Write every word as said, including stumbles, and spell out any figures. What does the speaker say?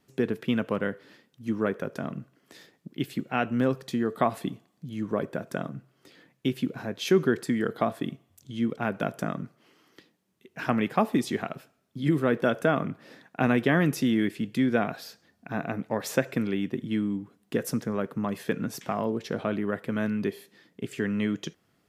bit of peanut butter, you write that down. If you add milk to your coffee, you write that down. If you add sugar to your coffee, you add that down. How many coffees you have, you write that down. And I guarantee you, if you do that, and or secondly, that you get something like MyFitnessPal, which I highly recommend if if you're new to